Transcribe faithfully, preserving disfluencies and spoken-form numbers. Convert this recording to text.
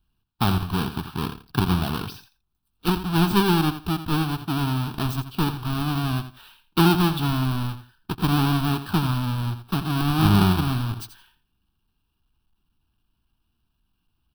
part of growth with the school members. It resonated deeply with me as a kid growing up in Virginia with the moonlight color that